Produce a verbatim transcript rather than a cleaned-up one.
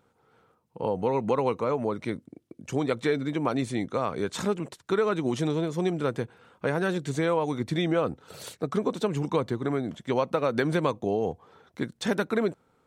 어, 뭐라고, 뭐라고 할까요? 뭐 이렇게 좋은 약재들이 좀 많이 있으니까, 예, 차로 좀 끓여가지고 오시는 손님, 손님들한테, 아, 한 잔씩 드세요 하고 이렇게 드리면, 그런 것도 참 좋을 것 같아요. 그러면 이렇게 왔다가 냄새 맡고, 차에다 끓이면